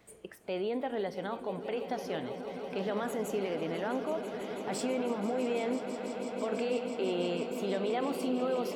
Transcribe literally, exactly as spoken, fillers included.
expedientes relacionados con prestaciones, que es lo más sensible que tiene el banco. Allí venimos muy bien porque eh, si lo miramos sin nuevos